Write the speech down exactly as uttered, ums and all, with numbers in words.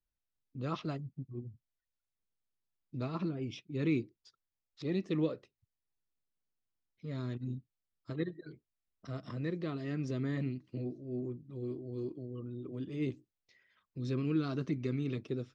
ده احلى عيش والله. ده احلى عيش، يا ريت. يا ريت الوقت يعني. هنرجع ه- هنرجع لايام زمان و... و... و... و... وال- والايه، وزي ما نقول العادات الجميله كده.